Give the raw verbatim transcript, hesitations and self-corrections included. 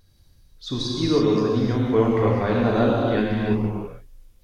Sus ídolos de niño fueron Rafael Nadal y Andy Murray.